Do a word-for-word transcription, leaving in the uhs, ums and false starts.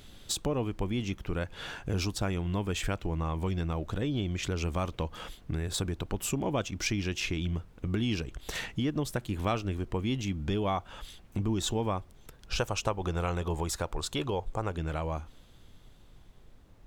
Sporo wypowiedzi, które rzucają nowe światło na wojnę na Ukrainie i myślę, że warto sobie to podsumować i przyjrzeć się im bliżej. Jedną z takich ważnych wypowiedzi była, były słowa szefa Sztabu Generalnego Wojska Polskiego, pana generała